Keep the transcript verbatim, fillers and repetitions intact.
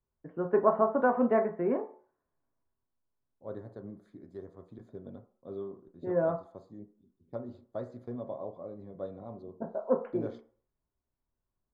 Ist lustig, was hast du da von der gesehen? Oh, die hat ja, viel, die hat ja voll viele Filme, ne? Also ich habe Ja, eigentlich fast die, ich kann, ich weiß die Filme aber auch alle nicht mehr bei Namen so. Ich bin da, okay.